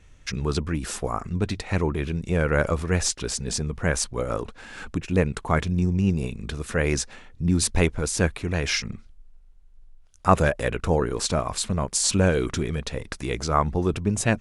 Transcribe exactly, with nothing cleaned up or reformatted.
was a brief one, but it heralded an era of restlessness in the press world, which lent quite a new meaning to the phrase newspaper circulation. Other editorial staffs were not slow to imitate the example that had been set